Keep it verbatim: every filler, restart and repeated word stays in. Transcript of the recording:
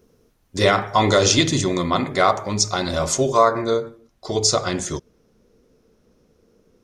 Der engagierte junge Mann gab uns eine hervorragende kurze Einführung.